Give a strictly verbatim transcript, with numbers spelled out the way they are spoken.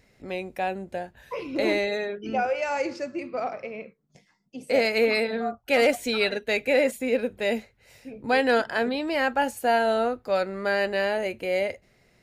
Me encanta. Eh, y lo vio y yo tipo... Eh, y se... eh, eh, ¿Qué decirte? ¿Qué decirte? Bueno, a mí me ha pasado con Mana de que